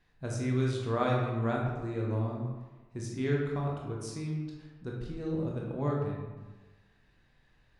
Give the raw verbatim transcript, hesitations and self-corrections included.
As he was driving rapidly along, his ear caught what seemed the peal of an organ.